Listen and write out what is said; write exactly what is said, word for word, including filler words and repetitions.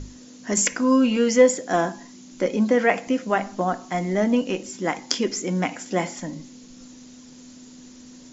Her school uses a, the interactive whiteboard and learning aids like cubes in maths lesson.